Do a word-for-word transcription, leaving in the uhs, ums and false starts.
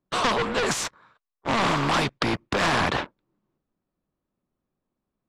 Oh, this oh, might be bad.